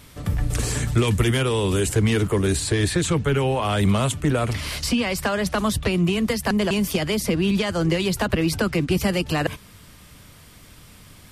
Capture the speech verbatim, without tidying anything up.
Lo primero de este miércoles es eso, pero hay más, Pilar. Sí, a esta hora estamos pendientes también de la audiencia de Sevilla, donde hoy está previsto que empiece a declarar